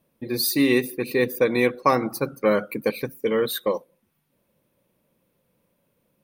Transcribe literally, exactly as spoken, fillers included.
Nid yn syth, felly aethon ni'r plant adre gyda'r llythyr o'r ysgol.